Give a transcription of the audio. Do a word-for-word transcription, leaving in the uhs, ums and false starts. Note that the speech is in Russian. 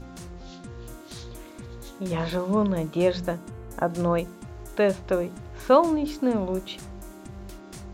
Я живу, надежда, одной тестовый солнечный луч.